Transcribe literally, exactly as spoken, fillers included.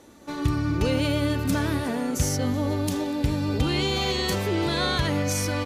with my soul.